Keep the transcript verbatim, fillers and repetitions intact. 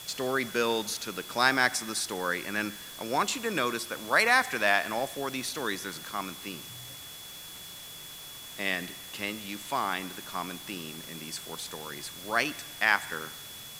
story builds to the climax of the story, and then I want you to notice that right after that, in all four of these stories, there's a common theme. And can you find the common theme in these four stories right after